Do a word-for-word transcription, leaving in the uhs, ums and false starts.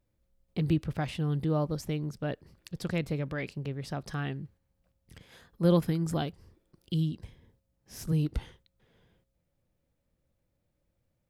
and be professional and do all those things, but it's okay to take a break and give yourself time. Little things like eat, sleep,